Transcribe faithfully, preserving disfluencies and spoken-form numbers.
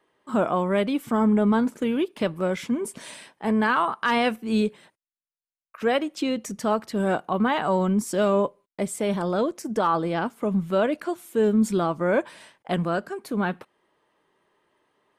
her already from the monthly recap versions, and now I have the gratitude to talk to her on my own. So I say hello to Dalia from Vertical Films Lover, and welcome to my